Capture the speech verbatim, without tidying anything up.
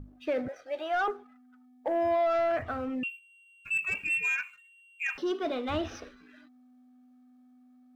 share this video, or um, keep it a nice